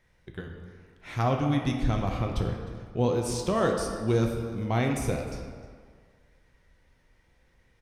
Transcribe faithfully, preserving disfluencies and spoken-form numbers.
Great. How do we become a hunter? Well, it starts with mindset.